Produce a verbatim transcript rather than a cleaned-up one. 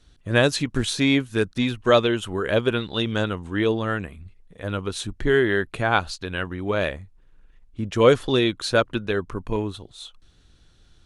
And as he perceived that these brothers were evidently men of real learning, and of a superior caste in every way, he joyfully accepted their proposals.